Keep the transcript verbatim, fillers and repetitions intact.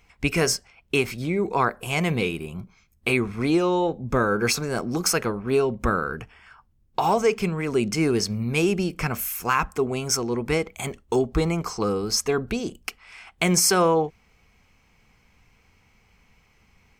Because if you are animating a real bird or something that looks like a real bird, all they can really do is maybe kind of flap the wings a little bit and open and close their beak. And so